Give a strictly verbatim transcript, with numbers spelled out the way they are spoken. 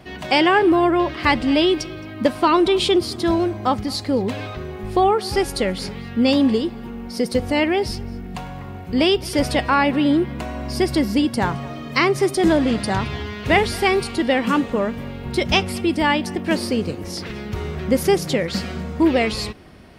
L R Morrow had laid the foundation stone of the school. Four sisters, namely Sister Therese, late Sister Irene, Sister Zita, and Sister Lolita, were sent to Berhampur to expedite the proceedings. The sisters, who were